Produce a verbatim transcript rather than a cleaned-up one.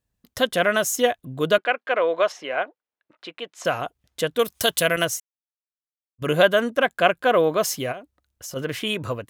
चतुर्थचरणस्य गुदकर्करोगस्य चिकित्सा चतुर्थचरणस्य बृहदन्त्रकर्करोगस्य सदृशी भवति।